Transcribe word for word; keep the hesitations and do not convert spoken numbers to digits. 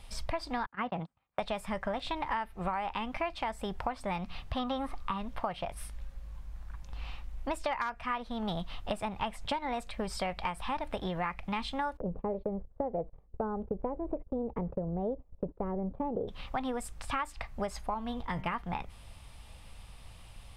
personal items, such as her collection of Royal Anchor Chelsea porcelain paintings and portraits. Mister al-Kadhimi is an ex-journalist who served as head of the Iraq National Intelligence Service from two thousand sixteen until May two thousand twenty, when he was tasked with forming a government.